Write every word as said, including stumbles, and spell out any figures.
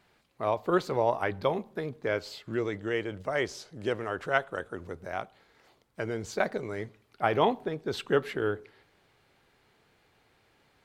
Well, first of all, I don't think that's really great advice given our track record with that. And then secondly, I don't think the scripture